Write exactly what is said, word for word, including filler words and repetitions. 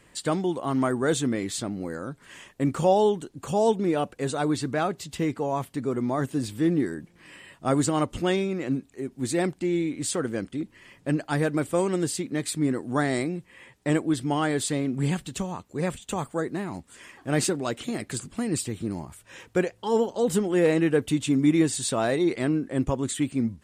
stumbled on my resume somewhere and called called me up as I was about to take off to go to Martha's Vineyard. I was on a plane, and it was empty, sort of empty, and I had my phone on the seat next to me, and it rang, and it was Maya saying, we have to talk. We have to talk right now. And I said, well, I can't because the plane is taking off. But ultimately, I ended up teaching Media Society and, and public speaking